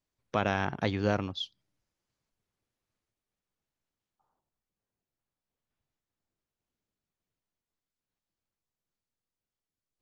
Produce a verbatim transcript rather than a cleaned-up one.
para ayudarnos.